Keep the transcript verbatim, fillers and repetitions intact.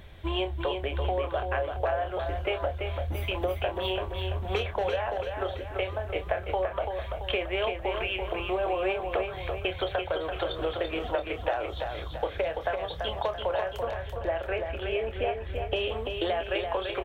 de forma adecuada los sistemas, sino también mejorar los sistemas de tal forma que de ocurrir un nuevo evento, estos acueductos no se viesen afectados. O sea, estamos incorporando la resiliencia en la reconstrucción.